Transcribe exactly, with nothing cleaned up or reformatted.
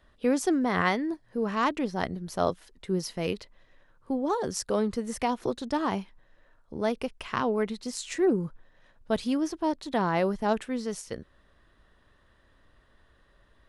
Here was a man who had resigned himself to his fate, who was going to the scaffold to die. Like a coward, it is true, but he was about to die without resistance.